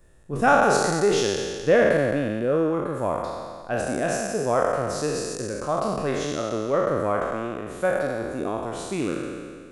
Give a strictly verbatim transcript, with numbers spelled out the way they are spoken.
Without this condition, there can be no work of art, as the essence of art consists in the contemplation of the work of art being infected with the author's feeling.